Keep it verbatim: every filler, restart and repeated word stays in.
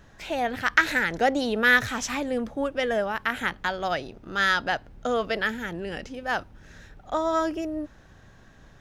โอเคนะคะอาหารก็ดีมากค่ะใช่ลืมพูดไปเลยว่าอาหารอร่อยมาแบบเออเป็นอาหารเหนือที่แบบเออกิน